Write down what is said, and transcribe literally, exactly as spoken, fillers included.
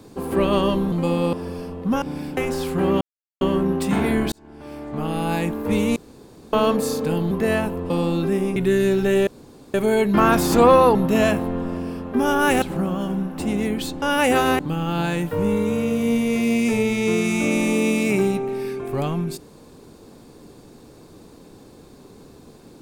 from my face from tears, my feet from stum death, fully delivered my soul from death, my eyes from tears, my eyes, my feet from